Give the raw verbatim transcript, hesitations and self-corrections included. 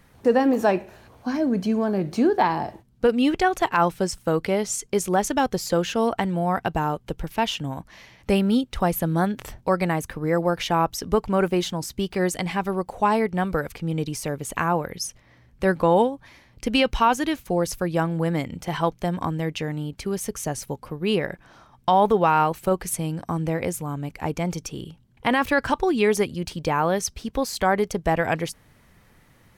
To them, it's like, why would you want to do that? But Mu Delta Alpha's focus is less about the social and more about the professional. They meet twice a month, organize career workshops, book motivational speakers, and have a required number of community service hours. Their goal? To be a positive force for young women to help them on their journey to a successful career, all the while focusing on their Islamic identity. And after a couple years at U T Dallas, people started to better understand